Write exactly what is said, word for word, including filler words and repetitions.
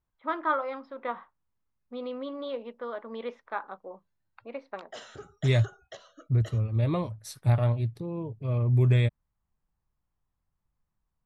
Cuman kalau yang sudah mini-mini gitu, aduh miris Kak aku. Miris banget. Iya, betul. Memang sekarang itu uh, budaya